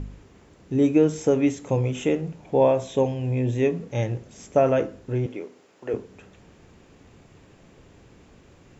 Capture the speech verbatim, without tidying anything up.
Legal Service Commission, Hua Song Museum and Starlight Radio Road